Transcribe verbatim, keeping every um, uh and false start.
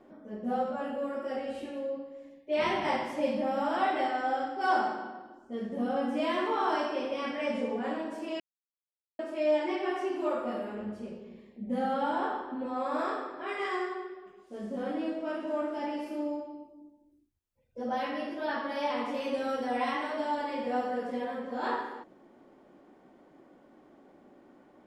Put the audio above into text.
તો ધ પર ગોળ કરીશું. ત્યારબાદ છે ધડક. તો ધ જ્યાં હોય તેને આપણે જોવાનું છે છે અને પછી ગોળ કરવાનું છે. ધ મ અણ. તો ધ ની ઉપર ગોળ કરીશું. તો બાળ મિત્રો આપણે આજે દ દડાનો દ અને ધ ધજાનો ધ